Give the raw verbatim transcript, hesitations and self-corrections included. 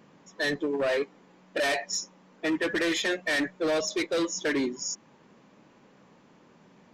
and to write tracts, interpretation and philosophical studies.